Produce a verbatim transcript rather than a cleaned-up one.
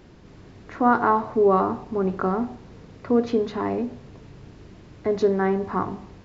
Chua Ah Huwa Monica Toh Chin Chye and Jernnine Pang